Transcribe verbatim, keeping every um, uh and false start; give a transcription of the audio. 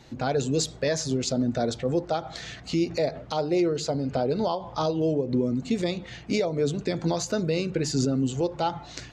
duas peças orçamentárias para votar, que é a lei orçamentária anual, a LOA do ano que vem, e ao mesmo tempo nós também precisamos votar